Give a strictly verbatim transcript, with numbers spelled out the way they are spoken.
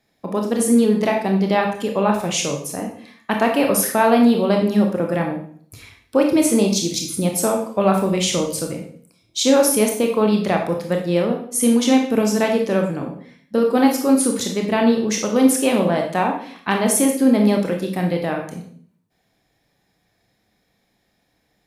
o potvrzení lídra kandidátky Olafa Scholze a také o schválení volebního programu. Pojďme si nejdřív říct něco k Olafovi Scholzovi. Že ho sjezd jako lídra potvrdil, si můžeme prozradit rovnou. Byl koneckonců předvybraný už od loňského léta a na sjezdu neměl protikandidáty.